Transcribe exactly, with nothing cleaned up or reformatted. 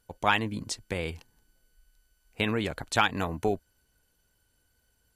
og brændevin tilbage. Henry og kaptajnen ovenpå